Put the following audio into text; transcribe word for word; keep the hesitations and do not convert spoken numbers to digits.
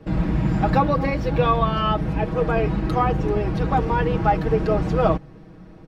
A couple of days ago, uh, I put my car through and it took my money, but I couldn't go through.